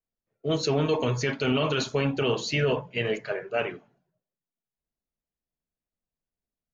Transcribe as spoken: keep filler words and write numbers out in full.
Un segundo concierto en Londres fue introducido en el calendario.